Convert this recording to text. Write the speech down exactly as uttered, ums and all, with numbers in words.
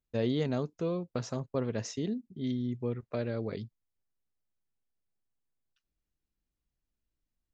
De ahí en auto pasamos por Brasil y por Paraguay.